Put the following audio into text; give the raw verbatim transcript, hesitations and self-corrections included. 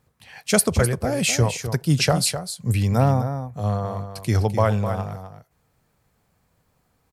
Часто прилітає, що в такий час війна, війна а, такий глобальна